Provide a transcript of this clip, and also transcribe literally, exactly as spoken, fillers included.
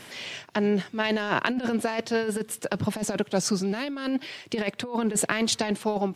An meiner anderen Seite sitzt Professor Doktor Susan Neiman, Direktorin des Einstein Forum